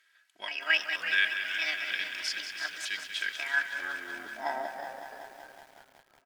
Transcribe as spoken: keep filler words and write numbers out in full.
Wait, wait, wait, wait. This is check, check.